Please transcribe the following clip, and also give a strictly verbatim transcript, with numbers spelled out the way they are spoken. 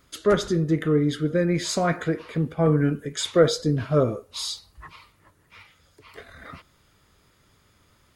expressed in degrees with any cyclic component expressed in hertz.